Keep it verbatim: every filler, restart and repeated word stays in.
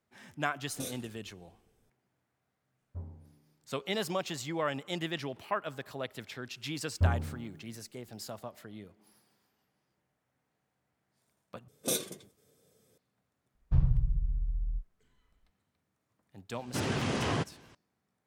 not just an individual. So inasmuch as you are an individual part of the collective church, Jesus died for you. Jesus gave himself up for you. But and don't mistake it.